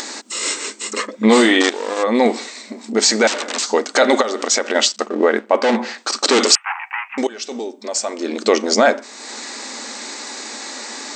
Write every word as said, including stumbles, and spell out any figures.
Ну и, ну, да всегда происходит. Ну, каждый про себя примерно что такое говорит. Потом, кто это встанет? Тем более, что было на самом деле, никто же не знает.